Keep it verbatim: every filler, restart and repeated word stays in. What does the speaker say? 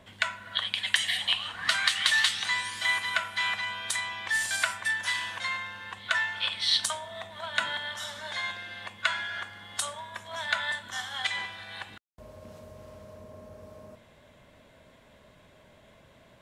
Like an epiphany. It's over. Over.